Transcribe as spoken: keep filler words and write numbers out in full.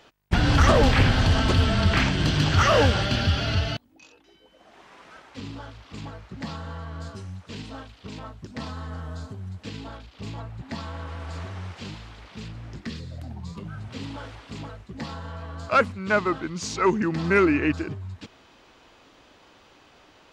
I've never been so humiliated.